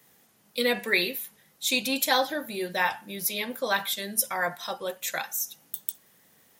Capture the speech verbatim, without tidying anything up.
In a brief, she detailed her view that museum collections are a public trust.